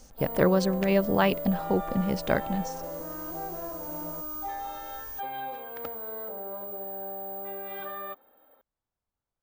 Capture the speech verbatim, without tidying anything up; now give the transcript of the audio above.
Yet there was a ray of light and hope in his darkness.